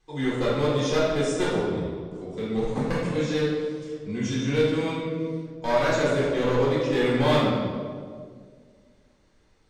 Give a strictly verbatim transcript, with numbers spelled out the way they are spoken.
بیفتد. ما دیشب پسته خوردیم. خب خیلی مفاجئ باشه. نوش جونتون. آرش از اختیارآباد کرمان